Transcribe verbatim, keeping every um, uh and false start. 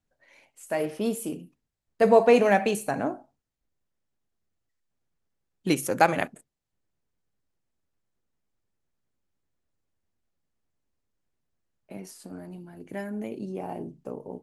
Está difícil. Te puedo pedir una pista, ¿no? Listo, dame una pista. Es un animal grande y alto,